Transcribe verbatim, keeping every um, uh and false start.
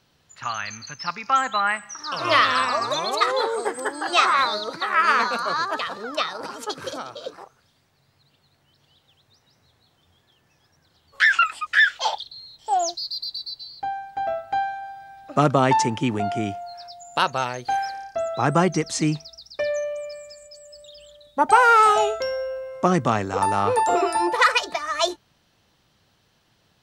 Time for Tubby bye-bye. No. No. No. No. Bye-bye, Tinky Winky. Bye-bye. Bye-bye, Dipsy. Bye-bye. Bye-bye, Laa-Laa.